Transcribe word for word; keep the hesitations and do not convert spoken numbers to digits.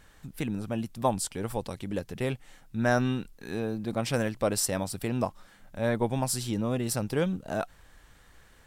filmene som er litt vanskeligere å få tak i billetter til, men uh, du kan generelt bare se masse film da. Uh, gå på masse kinoer i sentrum. Uh,